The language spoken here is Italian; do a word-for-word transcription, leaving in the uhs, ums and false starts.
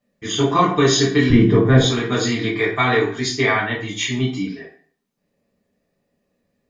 Il suo corpo è seppellito presso le basiliche paleocristiane di Cimitile.